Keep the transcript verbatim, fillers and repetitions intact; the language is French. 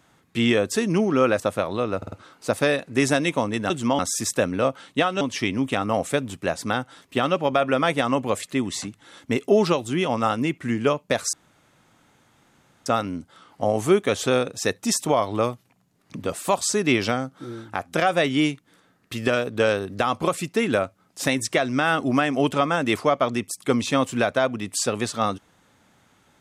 Puis, euh, tu sais, nous, là, cette affaire-là, là, ça fait des années qu'on est dans du monde, dans ce système-là. Il y en a chez nous qui en ont fait du placement, puis il y en a probablement qui en ont profité aussi. Mais aujourd'hui, on n'en est plus là, personne. On veut que ce, cette histoire-là, de forcer des gens mm. à travailler, puis de, de, d'en profiter, là, syndicalement ou même autrement, des fois par des petites commissions en dessous de la table ou des petits services rendus.